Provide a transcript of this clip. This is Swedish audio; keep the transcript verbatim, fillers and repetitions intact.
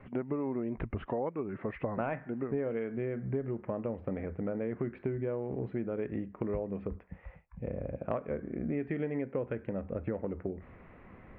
Det beror då inte på skador i första hand? Nej, det, beror... det gör det. det. Det beror på andra omständigheter. Men det är sjukstuga och, och så vidare i Colorado. Så att, eh, ja, det är tydligen inget bra tecken att, att jag håller på